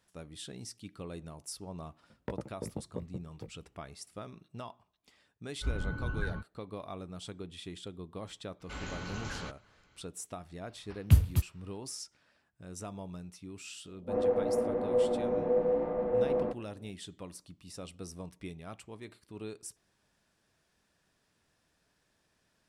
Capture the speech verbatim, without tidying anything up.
Wiszyński, kolejna odsłona podcastu Skądinąd przed Państwem. No, myślę, że kogo jak kogo, ale naszego dzisiejszego gościa to chyba nie muszę przedstawiać. Remigiusz Mróz. Za moment już będzie Państwa gościem. Najpopularniejszy polski pisarz bez wątpienia. Człowiek, który